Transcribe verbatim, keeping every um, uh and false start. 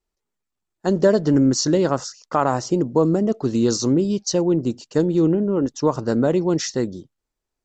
Anda ara d-nemmeslay ɣef tqerɛtin n waman akked yiẓmi i ttawin deg yikamyunen ur nettwaxdam ara i wannect-agi.